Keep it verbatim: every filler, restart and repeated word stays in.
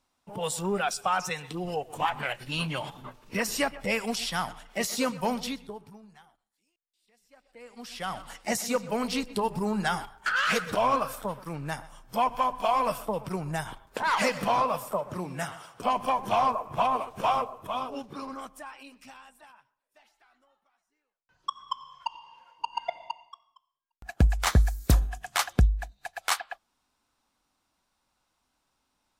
Posura, fazendo o quadradinho. Desce até o chão, esse é um bonde do Brunão. Desce até o chão, esse é o bonde do Brunão. Rebola for Brunão, bola, bola for Brunão. Rebola for Brunão, bola, bola, bola, bola, bola. O Bruno tá em casa, festa no